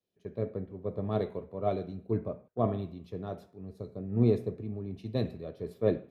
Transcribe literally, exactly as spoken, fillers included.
cercetări pentru vătămare corporală din culpă. Oamenii din Senat spun însă că nu este primul incident de acest fel.